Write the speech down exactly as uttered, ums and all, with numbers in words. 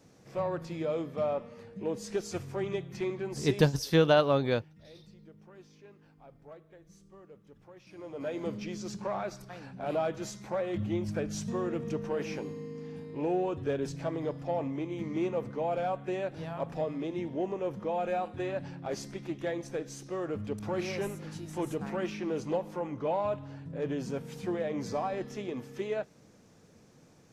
It does feel that longer. Depression in the name of Jesus Christ, and I just pray against that spirit of depression, Lord, that is coming upon many men of God out there, yeah. upon many women of God out there. I speak against that spirit of depression, yes, for depression name. is not from God. It is a, through anxiety and fear.